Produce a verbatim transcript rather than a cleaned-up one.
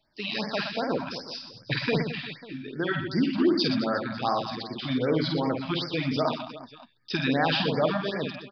the anti-federalists. There are deep roots in American politics between those who want to push things up to the national government